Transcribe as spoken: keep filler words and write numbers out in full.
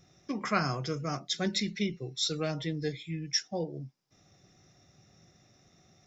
A crowd of about twenty people surrounding the huge hole.